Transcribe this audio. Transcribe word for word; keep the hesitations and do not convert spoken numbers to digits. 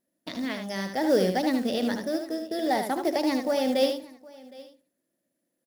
Chẳng hạn, à, có người hiểu cá nhân thì em hãy cứ cứ cứ là sống theo cá nhân của em đi.